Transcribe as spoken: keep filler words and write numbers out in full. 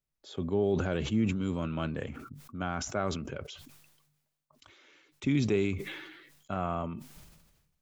So gold had a huge move on Monday, mass thousand pips. Tuesday, um,